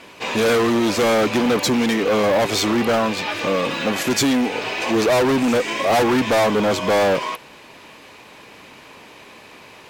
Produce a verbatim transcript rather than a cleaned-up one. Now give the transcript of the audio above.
Yeah, we was uh, giving up too many uh, offensive rebounds. Uh, number fifteen was out rebounding, out rebounding us by